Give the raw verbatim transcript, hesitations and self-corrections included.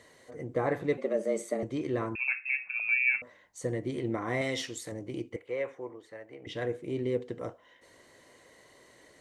أنت عارف اللي هي بتبقى زي الصناديق اللي عند صناديق المعاش وصناديق التكافل وصناديق مش عارف إيه، اللي هي بتبقى